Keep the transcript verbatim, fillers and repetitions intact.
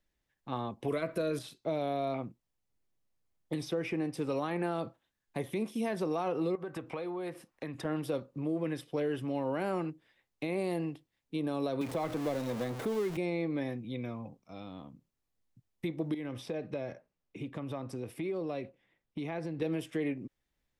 Uh, Purata's uh, insertion into the lineup. I think he has a lot, a little bit to play with in terms of moving his players more around. And, you know, like we talked about in the Vancouver game and, you know, um, people being upset that he comes onto the field, like he hasn't demonstrated